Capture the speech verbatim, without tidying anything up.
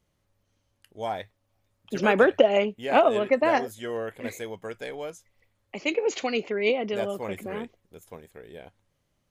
Why? It's, it's my birthday. Yeah. Oh, look at that. That was your, can I say what birthday it was? I think it was twenty-three. I did That's a little quick math. That's twenty-three, yeah.